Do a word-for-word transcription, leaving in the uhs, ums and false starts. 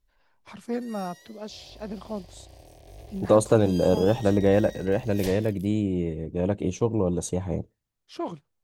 حرفيا ما بتبقاش قادر خالص، انت الناحية اصلا ال- خالص الرحله خالص. اللي جايه لك الرحله اللي جايه لك دي جايه لك ايه، شغل ولا سياحه يعني؟ شغل.